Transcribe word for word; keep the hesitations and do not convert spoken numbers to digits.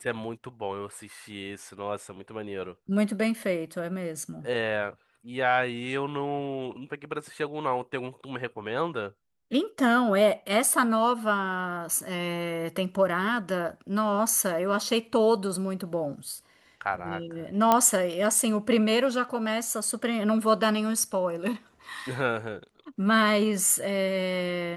Isso é muito bom, eu assisti esse, nossa, muito maneiro. Muito bem feito, é mesmo. É, e aí eu não, não peguei pra assistir algum não. Tem algum que tu me recomenda? Então, é essa nova é, temporada, nossa, eu achei todos muito bons. Caraca. É, nossa, e assim, o primeiro já começa super. Eu não vou dar nenhum spoiler, mas é,